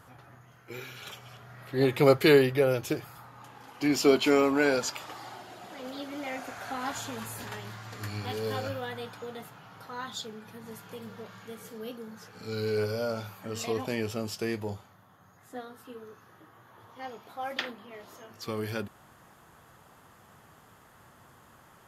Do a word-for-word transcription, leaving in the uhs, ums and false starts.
If you're gonna come up here, you gotta t do so at your own risk. And even there's a caution sign. Yeah. That's probably why they told us caution, because this thing, this wiggles. Yeah, this whole thing is unstable. So if you have a party in here, so that's why we had.